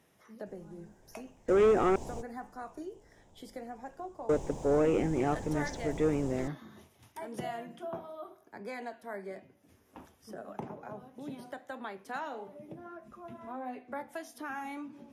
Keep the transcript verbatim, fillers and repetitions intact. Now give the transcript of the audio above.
The baby. See? Three on. So I'm gonna have coffee. She's gonna have hot cocoa. What the boy and the alchemist were doing there. And then again at Target. So, ow, ow. Ooh, you stepped on my toe. All right, breakfast time.